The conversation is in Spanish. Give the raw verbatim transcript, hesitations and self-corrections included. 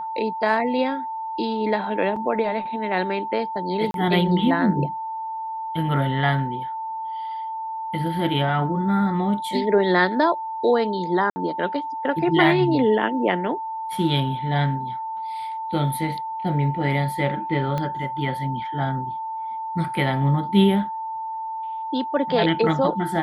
Italia y las auroras boreales generalmente están en, Is- Están ahí en mismo, Islandia. en Groenlandia. Eso sería una ¿En noche. Groenlandia o en Islandia? Creo que, creo que más en Islandia. Islandia, ¿no? Sí, en Islandia. Entonces, también podrían ser de dos a tres días en Islandia. Nos quedan unos días Sí, para porque de pronto eso pasar.